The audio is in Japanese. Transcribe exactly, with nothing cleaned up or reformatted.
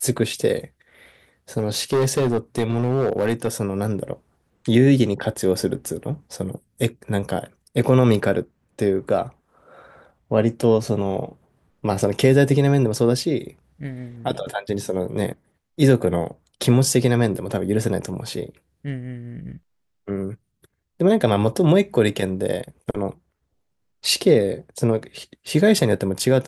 尽くして、その死刑制度っていうものを割とそのなんだろう、有意義に活用するっつうのその、え、なんか、エコノミカルっていうか、割とその、まあその経済的な面でもそうだし、うん。あとは単純にそのね、遺族の気持ち的な面でも多分許せないと思うし、うん。うん。でもなんかまあもっともう一個の意見で、その死刑、そのひ被害者によっても違うと